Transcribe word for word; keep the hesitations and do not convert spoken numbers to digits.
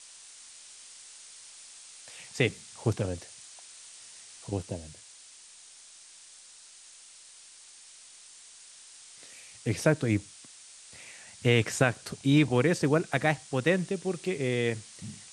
Sí, justamente, justamente. Exacto, y exacto. Y por eso igual acá es potente porque eh,